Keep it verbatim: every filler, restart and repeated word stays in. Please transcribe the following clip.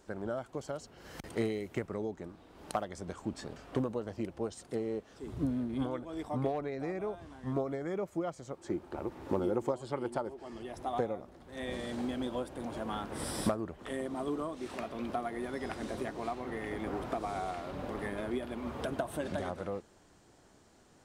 determinadas cosas eh, que provoquen para que se te escuche. Tú me puedes decir, pues, eh, sí. mon Monedero, Monedero fue asesor, sí, claro, Monedero fue asesor de Chávez, cuando ya estaba, pero no. Eh, mi amigo este, ¿cómo se llama? Maduro. Eh, Maduro dijo la tontada aquella de que la gente hacía cola porque le gustaba, porque había tanta oferta. Ya, que pero